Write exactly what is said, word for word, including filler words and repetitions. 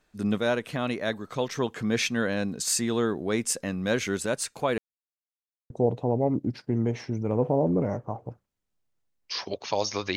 the Nevada County Agricultural Commissioner and Sealer Weights and Measures. That's quite a... Ortalamam üç bin beş yüz lirada falandır ya kahve. Çok fazla değil.